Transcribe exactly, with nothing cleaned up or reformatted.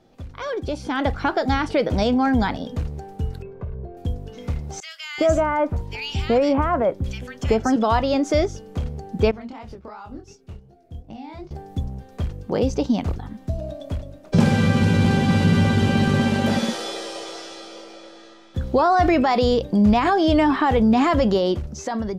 I would just sound a crooked master that made more money. So guys, so guys there, you there you have it. Different, different audiences, different types of problems, and ways to handle them. Well, everybody, now you know how to navigate some of the